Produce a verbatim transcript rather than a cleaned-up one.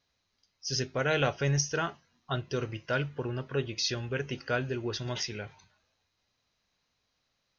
Se separa de la fenestra anteorbital por una proyección vertical del hueso maxilar.